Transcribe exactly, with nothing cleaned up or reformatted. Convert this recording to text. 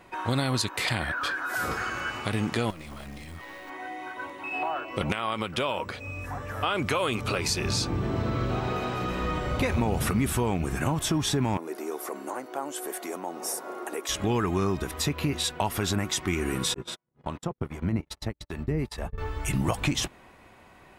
When I was a cat, I didn't go anywhere new. But now I'm a dog. I'm going places. Get more from your phone with an O two SIM only deal from nine pounds fifty a month. And explore a world of tickets, offers and experiences. On top of your minutes, text and data in Rockets.